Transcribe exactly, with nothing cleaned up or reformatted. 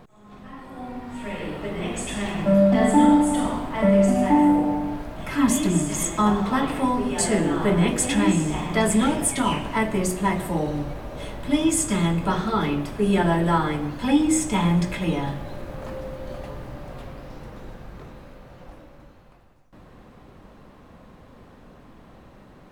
Customers on platform two, the next train does not stop at this platform. Please stand behind the yellow line. Please stand clear.